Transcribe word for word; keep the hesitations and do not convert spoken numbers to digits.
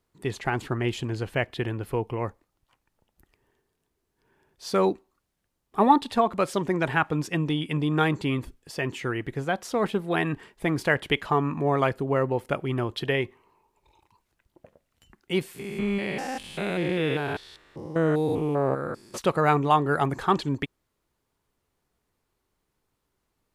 this transformation is effected in the folklore. So I want to talk about something that happens in the in the nineteenth century, because that's sort of when things start to become more like the werewolf that we know today. If uh, stuck around longer on the continent,